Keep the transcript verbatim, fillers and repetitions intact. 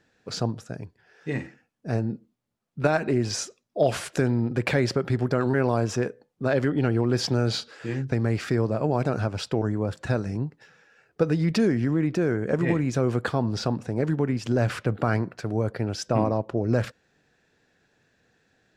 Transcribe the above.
or something. Yeah. And that is often the case, but people don't realize it. That every, you know, your listeners, yeah. they may feel that, oh, I don't have a story worth telling, but that you do, you really do. Everybody's yeah. overcome something. Everybody's left a bank to work in a startup mm. or left